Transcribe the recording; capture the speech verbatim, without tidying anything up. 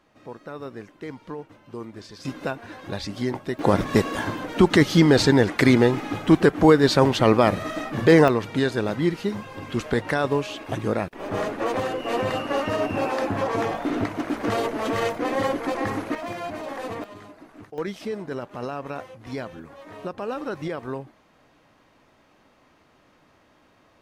Portada del templo donde se cita la siguiente cuarteta: tú que gimes en el crimen, tú te puedes aún salvar. Ven a los pies de la Virgen, tus pecados a llorar. Origen de la palabra diablo. La palabra diablo